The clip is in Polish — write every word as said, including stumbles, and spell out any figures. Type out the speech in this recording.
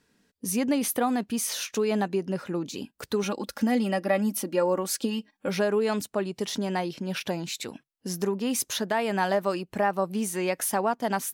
Z jednej strony PiS szczuje na biednych ludzi, którzy utknęli na granicy białoruskiej, żerując politycznie na ich nieszczęściu. Z drugiej sprzedaje na lewo i prawo wizy jak sałatę na